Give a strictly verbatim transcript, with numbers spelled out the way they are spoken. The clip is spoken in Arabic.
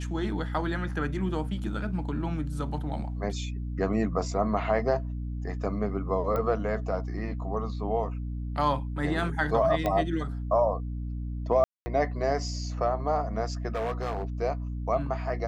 شوية ويحاول يعمل تباديل وتوافيق كده لغاية ما كلهم يتظبطوا مع بعض. ماشي جميل، بس اهم حاجه تهتم بالبوابه اللي هي بتاعت ايه كبار الزوار. اه ما هي اهم حاجة طبعا، توقف هي هي دي الواجهة. اه توقف هناك ناس فاهمه، ناس كده واجهه وبتاع. واهم مم. حاجه